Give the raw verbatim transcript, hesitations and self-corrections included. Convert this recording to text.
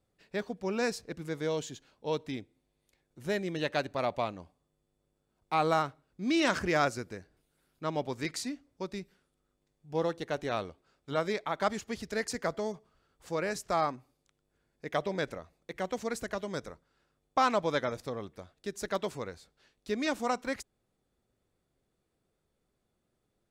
Έχω πολλές επιβεβαιώσεις ότι δεν είμαι για κάτι παραπάνω. Αλλά μία χρειάζεται να μου αποδείξει ότι μπορώ και κάτι άλλο. Δηλαδή, κάποιος που έχει τρέξει εκατό φορές τα εκατό μέτρα. εκατό φορές τα εκατό μέτρα. Πάνω από δέκα δευτερόλεπτα. Και τις εκατό φορές. Και μία φορά τρέξει